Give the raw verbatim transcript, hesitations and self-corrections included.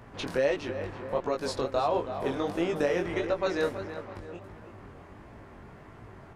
te pede uma prótese total, ele não tem ideia do que ele está fazendo.